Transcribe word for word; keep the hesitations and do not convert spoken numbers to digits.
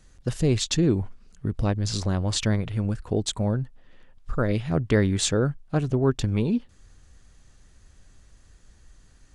"The face, too," replied Missus Lamel, staring at him with cold scorn. "Pray, how dare you, sir, utter the word to me?"